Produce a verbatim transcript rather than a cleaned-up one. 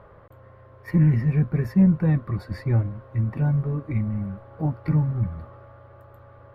Se les representa en procesión entrando en el otro mundo.